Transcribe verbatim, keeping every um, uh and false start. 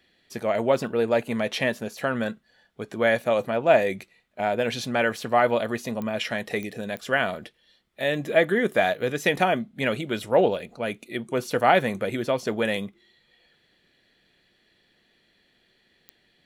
ago, I wasn't really liking my chance in this tournament with the way I felt with my leg. Uh, then it was just a matter of survival every single match, trying to take it to the next round. And I agree with that. But at the same time, you know, he was rolling. Like, it was surviving, but he was also winning